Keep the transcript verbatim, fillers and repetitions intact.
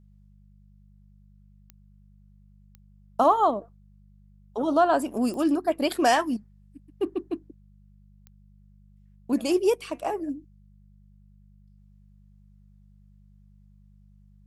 اه والله العظيم، ويقول نكت رخمه قوي، وتلاقيه بيضحك قوي.